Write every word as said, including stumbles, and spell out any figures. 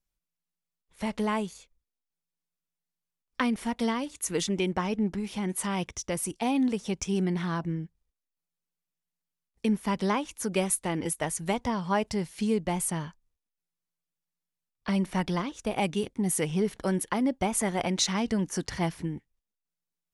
Vergleich. Ein Vergleich zwischen den beiden Büchern zeigt, dass sie ähnliche Themen haben. Im Vergleich zu gestern ist das Wetter heute viel besser. Ein Vergleich der Ergebnisse hilft uns, eine bessere Entscheidung zu treffen.